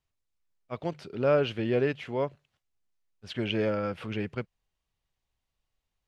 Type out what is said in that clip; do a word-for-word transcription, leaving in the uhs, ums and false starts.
Par contre, là, je vais y aller, tu vois, parce que j'ai, euh, faut que j'aille préparer.